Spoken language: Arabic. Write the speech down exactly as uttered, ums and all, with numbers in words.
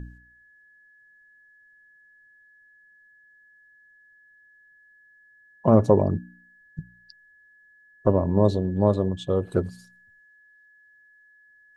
اه طبعا. طبعا معظم معظم الشباب كده.